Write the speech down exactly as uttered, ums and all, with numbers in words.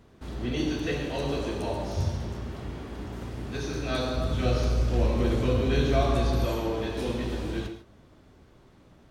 We need to think out of the box. This is not just, oh, I'm going to go do their job, this is how they told me to do it.